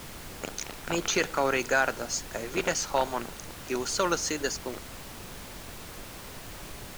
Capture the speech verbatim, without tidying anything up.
Mi ĉirkaŭrigardas kaj vidas homon, kiu sole sidas kun